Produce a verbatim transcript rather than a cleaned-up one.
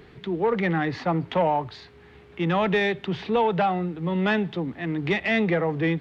to organize some talks in order to slow down the momentum and anger of the